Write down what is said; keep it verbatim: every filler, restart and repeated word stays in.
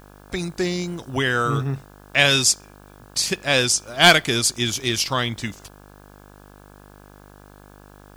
thing where mm-hmm. as t- as Atticus is is trying to